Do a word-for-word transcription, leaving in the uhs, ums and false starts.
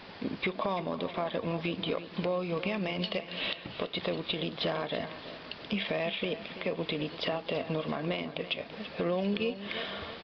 più comodo fare un video. Voi ovviamente potete utilizzare i ferri che utilizzate normalmente, cioè lunghi